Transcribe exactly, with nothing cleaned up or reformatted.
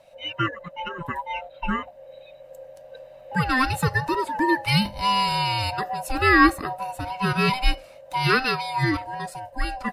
Bueno, Vanessa, contanos un poco que eh, nos mencionabas antes de salir al aire que han habido algunos encuentros